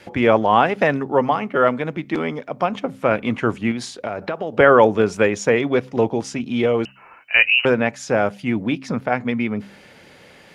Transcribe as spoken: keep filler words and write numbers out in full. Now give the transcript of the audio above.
Be alive. And reminder, I'm going to be doing a bunch of uh, interviews, uh, double-barreled, as they say, with local C E Os for the next uh, few weeks. In fact, maybe even